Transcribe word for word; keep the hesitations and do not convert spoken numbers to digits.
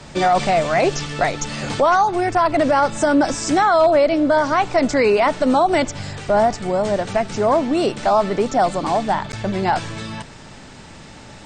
You're okay, right? Right. Well, we're talking about some snow hitting the high country at the moment, but will it affect your week? I'll have the details on all of that coming up.